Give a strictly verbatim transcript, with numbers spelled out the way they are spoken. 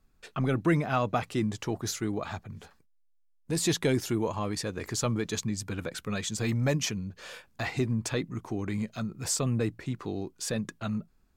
I'm going to bring Al back in to talk us through what happened. Let's just go through what Harvey said there, because some of it just needs a bit of explanation. So he mentioned a hidden tape recording and that the Sunday People sent an